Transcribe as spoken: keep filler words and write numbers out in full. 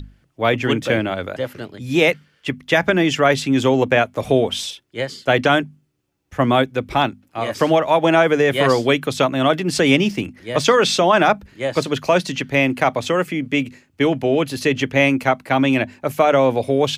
wagering Would turnover. Be, definitely. Yet, J- Japanese racing is all about the horse. Yes. They don't promote the punt. Yes. Uh, from what I went over there yes. for a week or something, and I didn't see anything. Yes. I saw a sign up because yes. it was close to Japan Cup. I saw a few big billboards that said Japan Cup coming and a, a photo of a horse